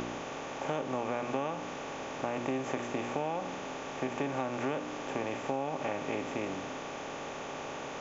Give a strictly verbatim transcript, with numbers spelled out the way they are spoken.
third November nineteen sixty-four, fifteen hundred, twenty-four and eighteen.